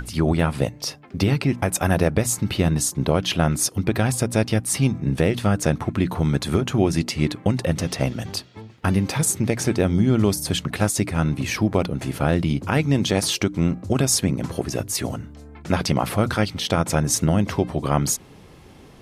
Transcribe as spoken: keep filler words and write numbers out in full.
Joja Wendt. Der gilt als einer der besten Pianisten Deutschlands und begeistert seit Jahrzehnten weltweit sein Publikum mit Virtuosität und Entertainment. An den Tasten wechselt er mühelos zwischen Klassikern wie Schubert und Vivaldi, eigenen Jazzstücken oder Swing-Improvisationen. Nach dem erfolgreichen Start seines neuen Tourprogramms